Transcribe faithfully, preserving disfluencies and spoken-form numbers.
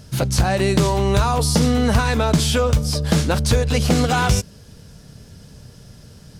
Verteidigung, Außen, Heimatschutz, nach tödlichen Rassen.